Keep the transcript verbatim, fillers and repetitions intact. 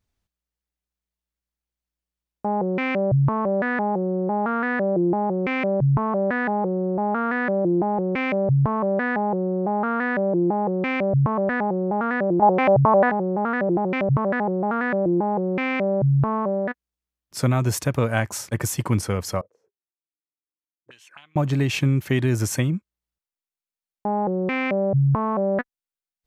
So now the stepper acts like a sequencer of sorts. This amp modulation fader is the same.